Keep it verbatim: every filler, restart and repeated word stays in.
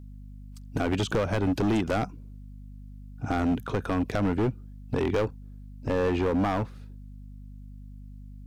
Now if you just go ahead and delete that and click on camera view, there you go, there's your mouth